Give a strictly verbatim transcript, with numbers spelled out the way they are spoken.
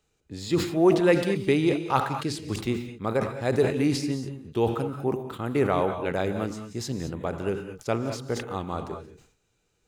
زِ فوج لگہِ بییہِ اکھ أکِس بٕتھِ مگر حیدر علی سٕنٛدۍ دوکھن کوٚر کھانڈے راو لڑایہِ منٛز حصہٕ نِنہٕ بدلہٕ ژلنس پٮ۪ٹھ آمادٕ۔